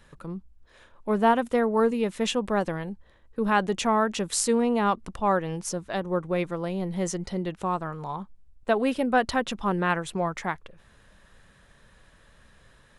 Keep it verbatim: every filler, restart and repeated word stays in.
or that of their worthy official brethren, who had the charge of suing out the pardons of Edward Waverley and his intended father-in-law, that we can but touch upon matters more attractive.